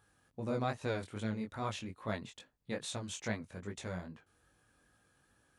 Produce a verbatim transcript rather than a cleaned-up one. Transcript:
Although my thirst was only partially quenched, yet some strength had returned.